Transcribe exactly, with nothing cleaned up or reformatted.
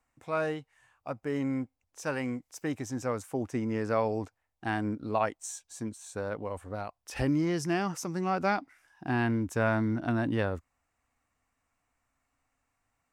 play. I've been selling speakers since I was fourteen years old, and lights since, uh, well, for about ten years now, something like that. And, um, and then, yeah,